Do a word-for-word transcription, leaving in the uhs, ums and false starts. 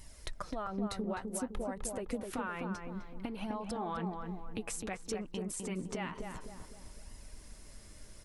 clung to what supports they could find, and held on, expecting instant death.